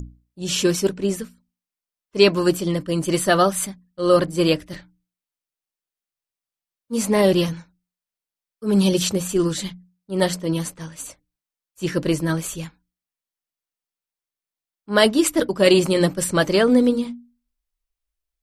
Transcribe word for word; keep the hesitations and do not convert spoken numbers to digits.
Еще сюрпризов?» — требовательно поинтересовался лорд-директор. «Не знаю, Риан. У меня лично сил уже ни на что не осталось», — тихо призналась я. Магистр укоризненно посмотрел на меня